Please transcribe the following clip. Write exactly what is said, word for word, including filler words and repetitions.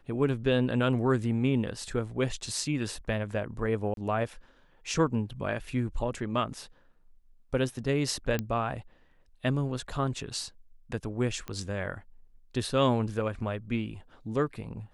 It would have been an unworthy meanness to have wished to see the span of that brave old life shortened by a few paltry months. But as the days sped by, Emma was conscious that the wish was there, disowned though it might be, lurking